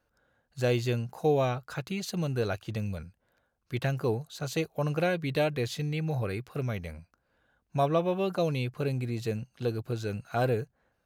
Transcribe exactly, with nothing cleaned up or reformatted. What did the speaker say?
जायजों खोआ खाथि सोमोन्दो लाखिदोंमोन, बिथांखौ सासे अनग्रा बिदा देरसिननि महरै फोरमायदों, माब्लाबाबो गावनि फोरोंगिरिजों, लोगोफोरजों आरो